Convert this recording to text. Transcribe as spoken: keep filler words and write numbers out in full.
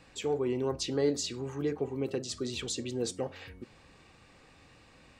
Envoyez-nous un petit mail si vous voulez qu'on vous mette à disposition ces business plans.